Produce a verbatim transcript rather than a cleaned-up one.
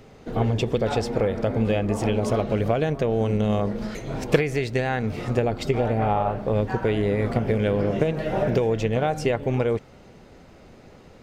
Am început acest proiect acum doi ani de zile la Sala Polivalentă, un treizeci de ani de la câștigarea Cupei Campionilor Europeni, două generații, acum reușim